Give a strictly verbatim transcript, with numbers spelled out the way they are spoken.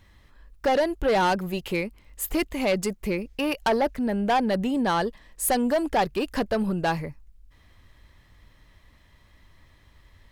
ਕਰਨਪ੍ਰਯਾਗ ਵਿਖੇ ਸਥਿਤ ਹੈ ਜਿੱਥੇ ਇਹ ਅਲਕਨੰਦਾ ਨਦੀ ਨਾਲ ਸੰਗਮ ਕਰਕੇ ਖ਼ਤਮ ਹੁੰਦਾ ਹੈ।